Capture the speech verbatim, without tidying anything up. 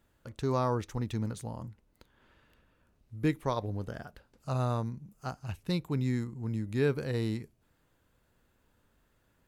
like two hours, twenty-two minutes long. Big problem with that. Um, I, I think when you when you give a